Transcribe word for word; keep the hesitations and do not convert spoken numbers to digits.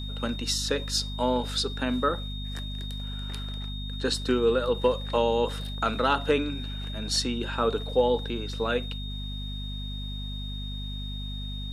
twenty-sixth of September. Just do a little bit of unwrapping and see how the quality is like.